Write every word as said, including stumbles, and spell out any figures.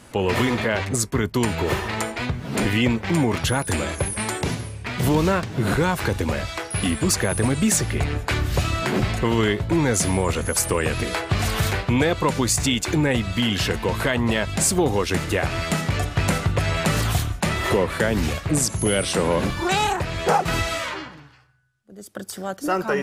Половинка з притулку. Він мурчатиме. Вона гавкатиме і пускатиме бісики. Ви не зможете встояти. Не пропустіть найбільше кохання свого життя. Кохання з першого. Буде спрацювати.